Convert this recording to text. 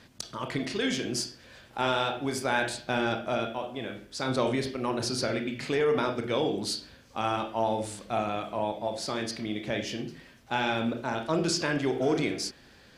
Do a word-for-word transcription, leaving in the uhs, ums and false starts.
Our conclusions uh, was that, uh, uh, you know, sounds obvious, but not necessarily, be clear about the goals uh, of, uh, of, of science communication, um, uh, understand your audience.